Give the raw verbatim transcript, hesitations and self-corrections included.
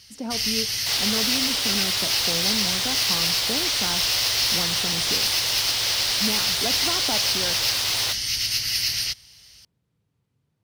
to help you, and they'll be in the show notes at four one more dot com forward slash one twenty-two. Now, let's wrap up here.